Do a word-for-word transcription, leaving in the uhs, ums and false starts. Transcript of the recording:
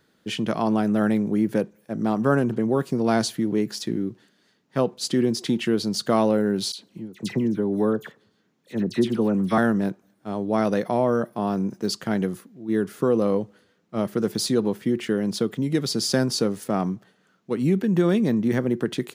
In addition to online learning, we've at, at Mount Vernon have been working the last few weeks to help students, teachers, and scholars you know, continue their work in a digital environment uh, while they are on this kind of weird furlough uh, for the foreseeable future. And so can you give us a sense of um, what you've been doing, and do you have any particular